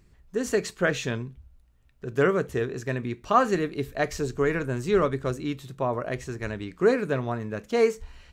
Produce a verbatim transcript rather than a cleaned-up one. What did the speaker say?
This expression, the derivative, is going to be positive if x is greater than zero, because e to the power x is going to be greater than one in that case.